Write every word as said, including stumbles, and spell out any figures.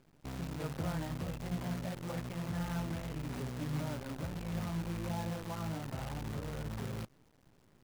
You're burning, pushing and networking, I'm ready, looking mother, working on the other one of our birthdays.